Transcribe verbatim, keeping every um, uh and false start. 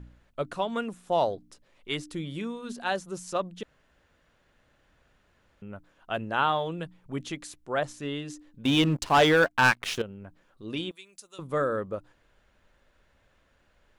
A common fault is to use as the subject a noun which expresses the entire action, leaving to the verb